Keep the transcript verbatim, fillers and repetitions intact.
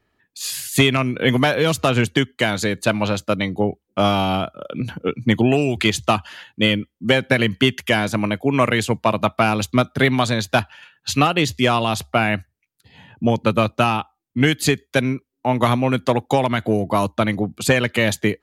siinä on, niin kuin mä jostain syystä tykkään siitä semmoisesta niin kuin, äh, niin kuin luukista, niin vetelin pitkään semmoinen kunnon risuparta päällä, sitten mä trimmasin sitä snadisti alaspäin, mutta tota, nyt sitten, onkohan mun nyt ollut kolme kuukautta niin kuin selkeästi